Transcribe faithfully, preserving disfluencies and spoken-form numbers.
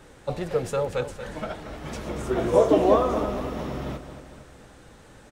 Rapide comme ça en fait. Attends-moi.